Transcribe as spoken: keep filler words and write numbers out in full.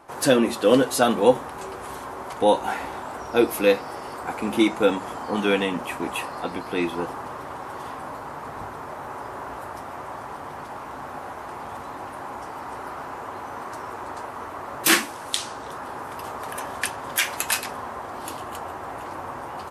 Tony's done at Sandwell, but hopefully I can keep them under an inch, which I'd be pleased with.